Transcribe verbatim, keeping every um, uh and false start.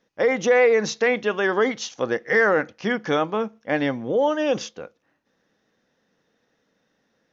A J instinctively reached for the errant cucumber, and in one instant,